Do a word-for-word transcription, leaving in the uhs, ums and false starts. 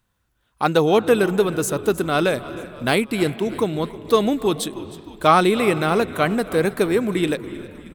அந்த ஹோட்டல்ல இருந்து வந்த சத்தத்துனால நைட்டு என் தூக்கம் மொத்தமும் போச்சு, காலையில என்னால கண்ண திறக்கவே முடியல.